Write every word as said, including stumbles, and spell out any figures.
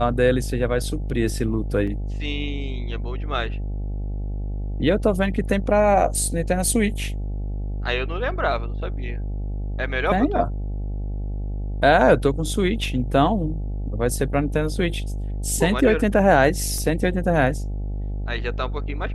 A D L C já vai suprir esse luto aí. Sim, é bom demais. E eu tô vendo que tem pra Nintendo Switch. Aí eu não lembrava, não sabia. É melhor pra Tem, ó. tu? É, eu tô com Switch, então vai ser pra Nintendo Switch. Pô, Cento e maneiro. oitenta reais, cento e oitenta reais. Aí já tá um pouquinho mais